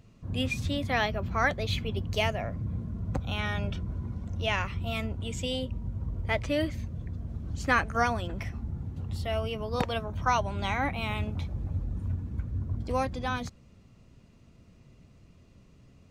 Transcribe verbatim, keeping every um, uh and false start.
these teeth are like apart, they should be together. And yeah, and you see that tooth? It's not growing. So we have a little bit of a problem there, and the orthodontist